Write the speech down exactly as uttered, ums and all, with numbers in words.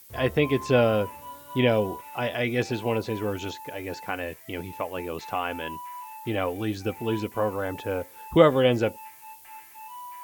I think it's a, uh, you know, I, I guess it's one of those things where it's just, I guess, kind of, you know, he felt like it was time, and, you know, leaves the leaves the program to whoever it ends up